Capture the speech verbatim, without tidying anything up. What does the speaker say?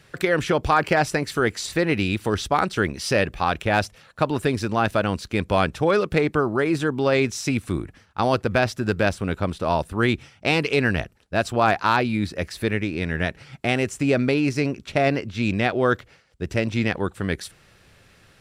Mark Arum Show podcast. Thanks for Xfinity for sponsoring said podcast. A couple of things in life I don't skimp on. Toilet paper, razor blades, seafood. I want the best of the best when it comes to all three. And internet. That's why I use Xfinity Internet. And it's the amazing ten G network. The ten G network from Xfinity.